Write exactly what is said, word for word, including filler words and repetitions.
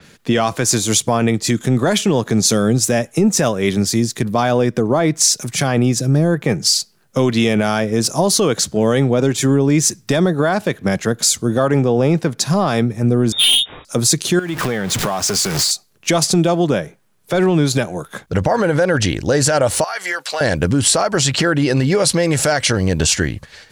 The office is responding to congressional concerns that intel agencies could violate the rights of Chinese Americans. O D N I is also exploring whether to release demographic metrics regarding the length of time and the results of security clearance processes. Justin Doubleday, Federal News Network. The Department of Energy lays out a five-year plan to boost cybersecurity in the U S manufacturing industry.